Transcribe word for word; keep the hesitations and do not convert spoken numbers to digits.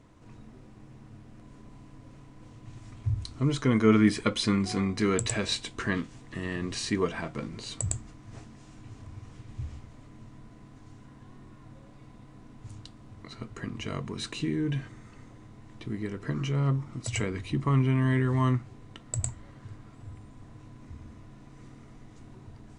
I'm just going to go to these Epsons and do a test print and see what happens. So print job was queued. Do we get a print job? Let's try the coupon generator one.